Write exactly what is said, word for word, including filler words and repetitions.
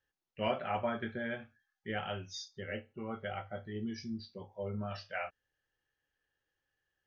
Dort arbeitete er als Direktor der akademischen Stockholmer Stern.